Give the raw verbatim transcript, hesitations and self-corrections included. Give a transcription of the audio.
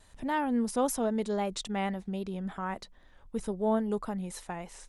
Panarin was also a middle-aged man of medium height, with a worn look on his face.